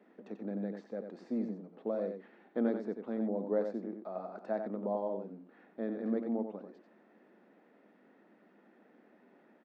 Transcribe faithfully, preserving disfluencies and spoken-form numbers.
and taking that next step to seizing the play. And like I said, playing more aggressive, uh, attacking the ball, and, and, and making more plays.